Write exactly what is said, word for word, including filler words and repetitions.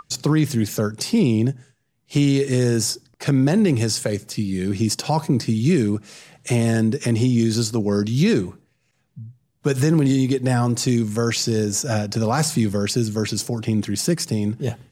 three through thirteen, he is commending his faith to you. He's talking to you, and and he uses the word you. But then when you get down to verses, uh, to the last few verses, verses fourteen through sixteen, yeah.